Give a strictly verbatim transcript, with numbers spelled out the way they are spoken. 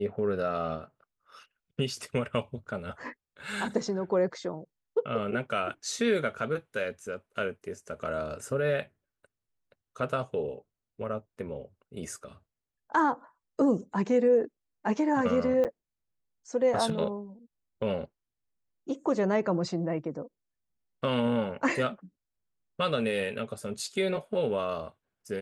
キーホルダーにしてもらおうかな。私のコレクション。あ、なんか、シューが被ったやつあるって言ってたから、それ、片方もらってもいいですか？あ、うん、あげる。あげるあげうん。る。それ、あ場所、の、うん。一個じゃないかもしんないけど。うんうん。いや、まだね、なんかその地球の方は、全